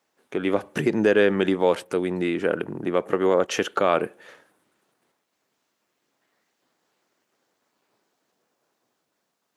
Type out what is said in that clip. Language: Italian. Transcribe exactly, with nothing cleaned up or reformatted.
che li va a prendere e me li porta, quindi cioè, li va proprio a cercare.